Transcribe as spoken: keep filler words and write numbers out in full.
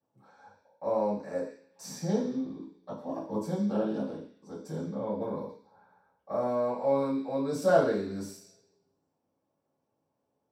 um, at ten o'clock or ten thirty, I think. Was it ten? No, one of those. Uh, on, on this Saturday, this